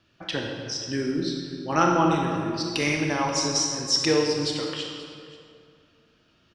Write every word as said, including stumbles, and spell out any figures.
tournaments, news, one-on-one interviews, game analysis, and skills instruction.